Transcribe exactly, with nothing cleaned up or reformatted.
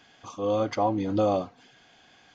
和着名的